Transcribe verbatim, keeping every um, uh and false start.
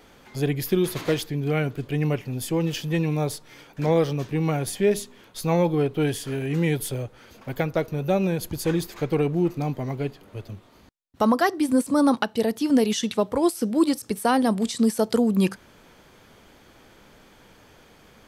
зарегистрироваться в качестве индивидуального предпринимателя. На сегодняшний день у нас налажена прямая связь с налоговой, то есть имеются контактные данные специалистов, которые будут нам помогать в этом. Помогать бизнесменам оперативно решить вопросы будет специально обученный сотрудник.